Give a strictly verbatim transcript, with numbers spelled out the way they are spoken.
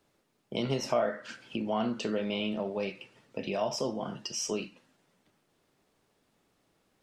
In his heart, he wanted to remain awake, but he also wanted to sleep.